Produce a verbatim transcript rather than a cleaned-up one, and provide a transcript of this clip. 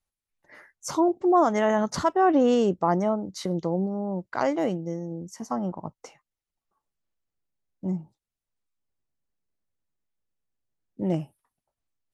성뿐만 아니라 그냥 차별이 만연 지금 너무 깔려 있는 세상인 것 같아요. 네. 네.